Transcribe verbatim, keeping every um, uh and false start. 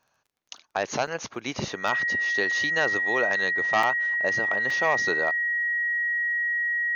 Als handelspolitische Macht stellt China sowohl eine Gefahr als auch eine Chance dar.